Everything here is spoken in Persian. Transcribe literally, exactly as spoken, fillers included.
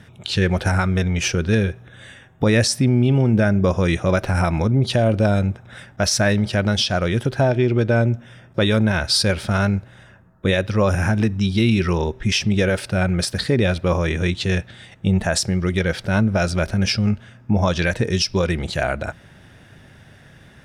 که متحمل می شده بایستی میموندن بهایی ها و تحمل می کردند و سعی می کردن شرایط رو تغییر بدن و یا نه صرفاً باید راه حل دیگه ای رو پیش می گرفتن، مثل خیلی از بهایی هایی که این تصمیم رو گرفتن و از وطنشون مهاجرت اجباری می کردن.